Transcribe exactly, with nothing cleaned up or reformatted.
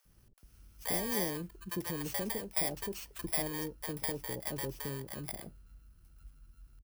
Long Wei became the center of politics, economy, and culture of the Qing Empire.